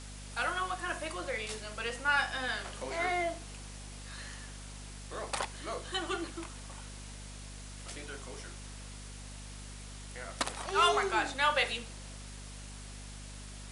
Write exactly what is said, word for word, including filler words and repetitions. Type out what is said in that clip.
I don't know what kind of pickles they're using, but it's not, um... kosher? Bro, no. I don't know. I think they're kosher. Yeah. Oh my gosh, no, baby.